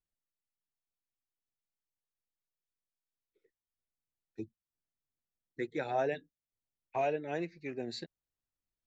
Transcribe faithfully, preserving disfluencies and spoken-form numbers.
Peki, peki halen halen aynı fikirde misin?